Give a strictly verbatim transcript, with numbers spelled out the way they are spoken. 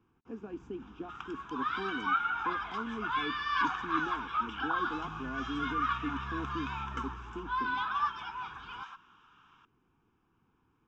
As they seek justice for the fallen, their only hope is to unite in a global uprising against the forces of extinction.